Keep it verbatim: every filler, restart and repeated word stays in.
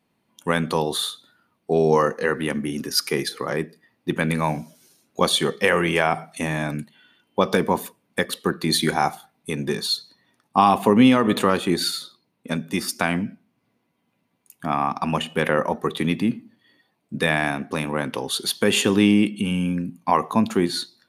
rentals or Airbnb in this case, right? Depending on what's your area and what type of expertise you have in this. Uh, for me, arbitrage is at this time uh, a much better opportunity than playing rentals, especially in our countries